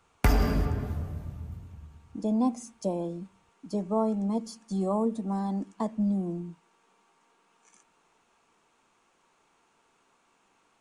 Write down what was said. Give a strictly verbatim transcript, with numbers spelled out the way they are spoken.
The next day, the boy met the old man at noon.